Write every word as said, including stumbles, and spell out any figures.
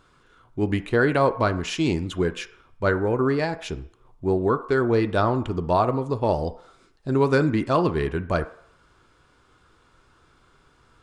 will be carried out by machines which, by rotary action, will work their way down to the bottom of the hull and will then be elevated by